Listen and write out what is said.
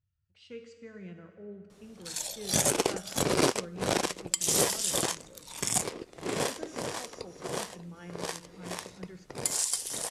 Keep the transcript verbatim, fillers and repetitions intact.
Shakespearean or Old English is the best where you speak modern English. This is helpful to keep in mind when you're trying to understand